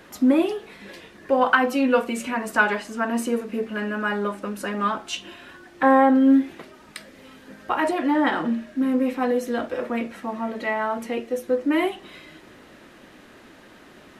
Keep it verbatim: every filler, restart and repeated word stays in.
to me. But I do love these kind of style dresses. When I see other people in them, I love them so much. Um, but I don't know. Maybe if I lose a little bit of weight before holiday, I'll take this with me.